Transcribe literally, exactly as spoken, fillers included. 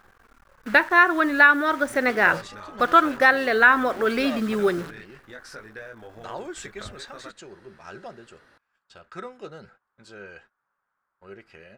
Dakar woni laamorgo Sénégal ko ton galle laamordo leydi ndi woni 나올 수 있겠으면 상식적으로 말도 안 되죠. 자, 그런 거는 이제 뭐 이렇게